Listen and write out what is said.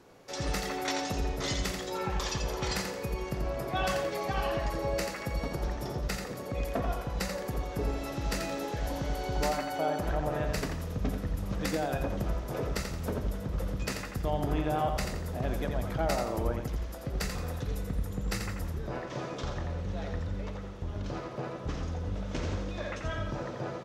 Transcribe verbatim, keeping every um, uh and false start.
Got it. Saw him lead out. I had to get my car out of the way.